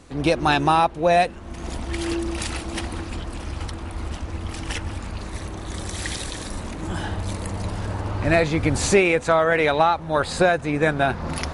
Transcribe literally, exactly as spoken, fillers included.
And get my mop wet. And as you can see, it's already a lot more sudsy than the